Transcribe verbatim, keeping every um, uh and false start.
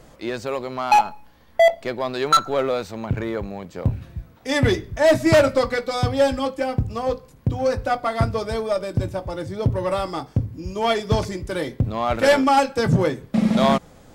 Y eso es lo que más, que cuando yo me acuerdo de eso me río mucho. Ivy, ¿es cierto que todavía no te ha, no, tú estás pagando deuda del desaparecido programa No hay dos sin tres? No, ¿Qué mal te fue? No.